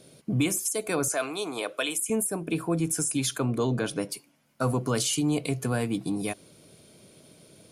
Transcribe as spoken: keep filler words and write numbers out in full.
Без всякого сомнения, палестинцам приходится слишком долго ждать воплощения этого видения.